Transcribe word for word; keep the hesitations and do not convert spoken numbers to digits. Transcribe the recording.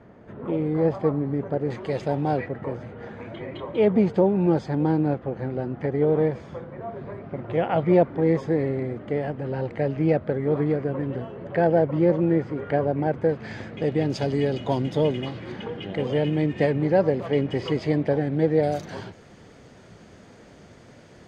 Y este me parece que está mal, porque he visto unas semanas, por ejemplo, anteriores, porque había pues eh, que de la alcaldía periódicamente, cada viernes y cada martes debían salir el control, ¿no? Que realmente, mira, del frente se sientan en media